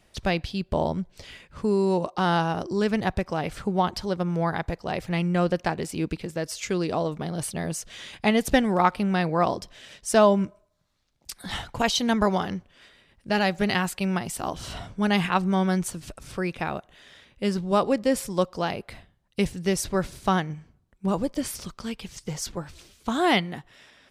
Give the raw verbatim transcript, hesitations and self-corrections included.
by people who uh, live an epic life, who want to live a more epic life. And I know that that is you, because that's truly all of my listeners. And it's been rocking my world. So question number one that I've been asking myself when I have moments of freak out is, what would this look like if this were fun? What would this look like if this were fun?